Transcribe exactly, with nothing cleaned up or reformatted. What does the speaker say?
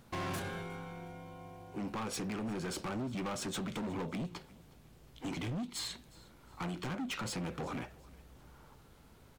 On pár se bělomil ze spání, dívá se, co by to mohlo být. Nikdy nic. Ani trávička se nepohne.